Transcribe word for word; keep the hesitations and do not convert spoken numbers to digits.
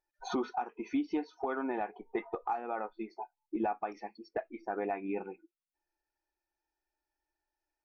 Sus artífices fueron el arquitecto Álvaro Siza y la paisajista Isabel Aguirre.